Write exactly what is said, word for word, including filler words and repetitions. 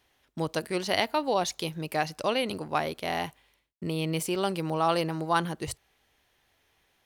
Mutta kyllä se eka vuosikin, mikä sitten oli niinku vaikea, niin, niin silloinkin mulla oli ne mun vanhat ystävät